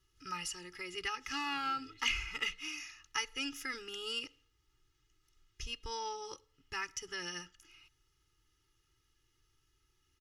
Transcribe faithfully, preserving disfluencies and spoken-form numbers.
my side of crazy dot com. I think for me, people, back to the